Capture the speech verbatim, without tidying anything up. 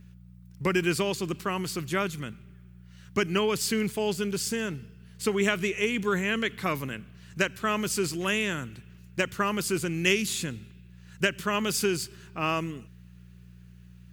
but it is also the promise of judgment. But Noah soon falls into sin. So we have the Abrahamic covenant that promises land, that promises a nation, that promises um,